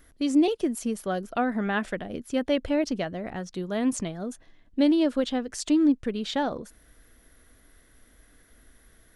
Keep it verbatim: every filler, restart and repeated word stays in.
These naked sea slugs are hermaphrodites, yet they pair together, as do land snails, many of which have extremely pretty shells.